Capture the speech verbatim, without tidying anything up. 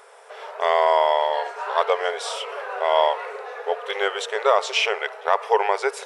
ადამიანის მოყდინებისკენ და ასე შემდეგ. რა ფორმაზეც